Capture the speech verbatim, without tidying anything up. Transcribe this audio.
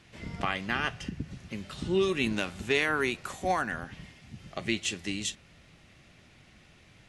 By not including the very corner of each of these,